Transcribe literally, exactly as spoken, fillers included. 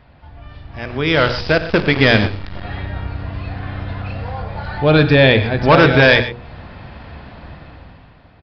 And we are set to begin. What a day. I tell what a you. day.